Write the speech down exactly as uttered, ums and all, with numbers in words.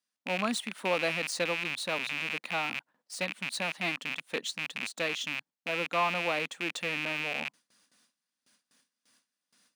Almost before they had settled themselves into the car, sent from Southampton to fetch them to the station, they were gone away to return no more.